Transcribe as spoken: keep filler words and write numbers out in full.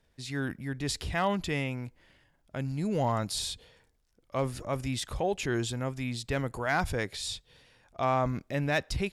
You're you're discounting a nuance of of these cultures and of these demographics, um, and that takes